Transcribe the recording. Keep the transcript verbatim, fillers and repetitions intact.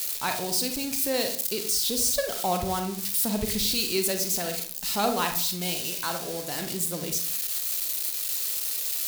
I also think that it's just an odd one for her because she is, as you say, like her life to me out of all of them is the least